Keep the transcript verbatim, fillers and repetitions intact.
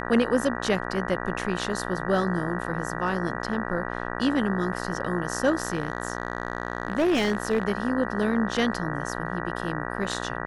When it was objected that Patricius was well known for his violent temper, even amongst his own associates, they answered that he would learn gentleness when he became a Christian.